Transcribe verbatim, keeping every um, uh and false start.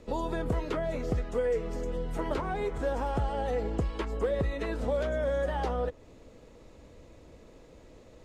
Moving from grace to grace, from height to high, spreading his word out.